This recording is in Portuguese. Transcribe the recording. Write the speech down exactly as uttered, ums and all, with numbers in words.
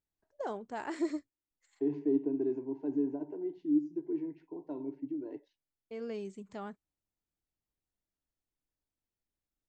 Não, tá? Perfeito, Andresa. Eu vou fazer exatamente isso e depois eu vou te contar o meu feedback. Beleza, então